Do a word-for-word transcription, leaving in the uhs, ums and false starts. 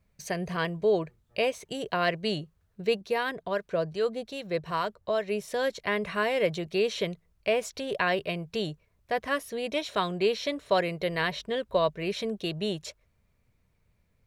संधान board S E R B, विज्ञान और प्रौद्योगिकी विभाग और research and higher education S T I N T तथा Swedish foundation for international cooperation के बीच